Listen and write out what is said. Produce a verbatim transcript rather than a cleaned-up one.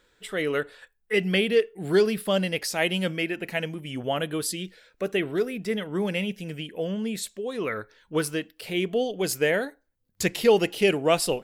trailer. It made it really fun and exciting. It made it the kind of movie you want to go see, but they really didn't ruin anything. The only spoiler was that Cable was there to kill the kid Russell.